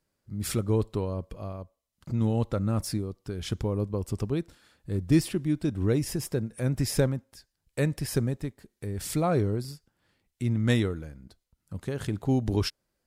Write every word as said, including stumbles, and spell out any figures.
המפלגות או התנועות הנאציות שפועלות בארצות הברית, distributed racist and anti-Semitic, anti-Semitic flyers in Maryland. אוקיי? חילקו ברוש...